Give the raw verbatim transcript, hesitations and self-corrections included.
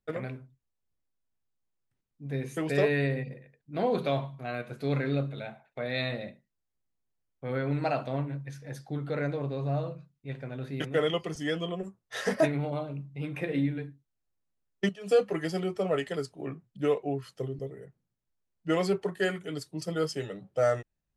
Bueno, Canelo. De ¿te gustó? este, no me gustó, la neta, estuvo horrible la pelea. Fue, fue un maratón, es, es cool corriendo por todos lados y el Canelo El siguiendo. Canelo persiguiéndolo, ¿no? Simón, increíble. Y quién sabe por qué salió tan marica el Skull. Yo, uff, tal vez la regué. Yo no sé por qué el, el Skull salió así, man. Tan